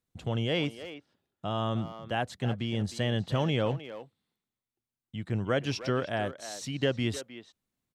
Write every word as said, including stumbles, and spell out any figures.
twenty-eighth. Um, that's going to be in San Antonio. You can register at C W